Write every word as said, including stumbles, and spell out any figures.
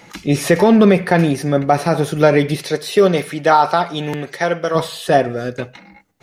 Il secondo meccanismo è basato sulla registrazione fidata in un Kerberos server.